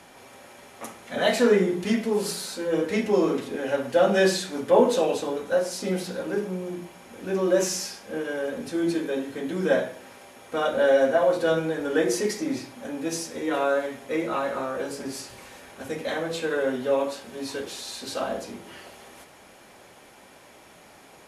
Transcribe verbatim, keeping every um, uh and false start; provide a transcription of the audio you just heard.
And actually, people's, uh, people have done this with boats also. That seems a little, little less uh, intuitive that you can do that. But uh, that was done in the late sixties, and this A I R S is, I think, Amateur Yacht Research Society.